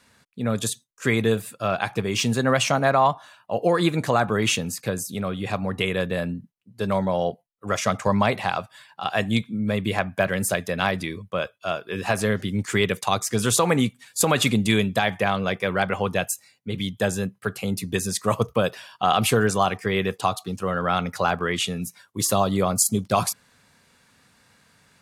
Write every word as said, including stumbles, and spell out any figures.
you know, just creative uh, activations in a restaurant at all, or even collaborations, because, you know, you have more data than the normal restaurateur might have, uh, and you maybe have better insight than I do. But uh, has there been creative talks? Because there's so many, so much you can do and dive down like a rabbit hole that's maybe doesn't pertain to business growth. But uh, I'm sure there's a lot of creative talks being thrown around and collaborations. We saw you on Snoop Dogg's